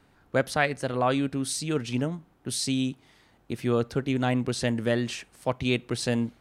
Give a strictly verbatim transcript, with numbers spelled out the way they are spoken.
websites that allow you to see your genome, to see if you're thirty-nine percent Welsh, forty-eight percent